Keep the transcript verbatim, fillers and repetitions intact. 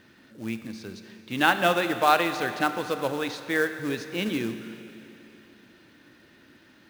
weaknesses. Do you not know that your bodies are temples of the Holy Spirit who is in you,